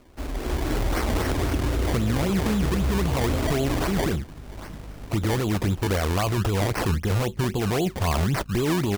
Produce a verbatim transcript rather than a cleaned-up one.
Amazing Beacon of Hope called Vision. Together we can put our love into action to help people of all kinds build,